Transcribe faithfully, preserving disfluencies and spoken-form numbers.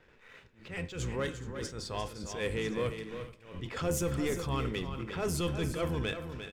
You can't just write your business off and say, hey, look, because of the economy, because of the government,